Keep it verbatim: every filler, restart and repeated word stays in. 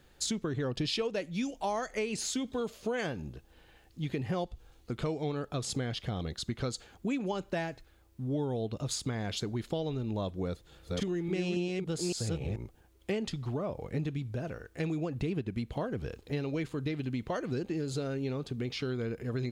superhero, to show that you are a super friend, you can help the co-owner of Smash Comics, because we want that world of Smash that we've fallen in love with to remain the same and to grow and to be better. And we want David to be part of it. And a way for David to be part of it is, uh, you know, to make sure that everything